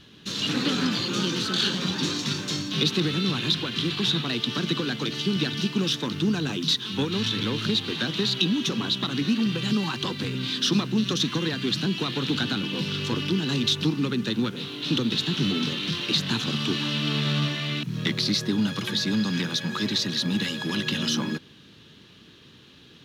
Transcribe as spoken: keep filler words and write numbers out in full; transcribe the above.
Perdona el miedo sentido. Este verano harás cualquier cosa para equiparte con la colección de artículos Fortuna Lights. Bolos, relojes, petates y mucho más para vivir un verano a tope. Suma puntos y corre a tu estanco a por tu catálogo. Fortuna Lights Tour noventa y nueve. Donde está tu mundo, está Fortuna. Existe una profesión donde a las mujeres se les mira igual que a los hombres.